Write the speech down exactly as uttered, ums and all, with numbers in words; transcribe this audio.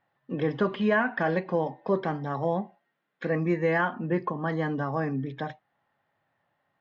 Geltokia kaleko kotan dago, trenbidea beheko mailan dagoen bitartean.